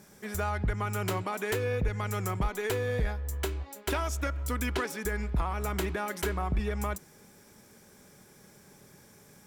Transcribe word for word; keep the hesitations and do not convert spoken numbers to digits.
His dog, them a no nobody, them a no nobody. Yeah. Can't step to the president. All of me dogs, them a be a mad.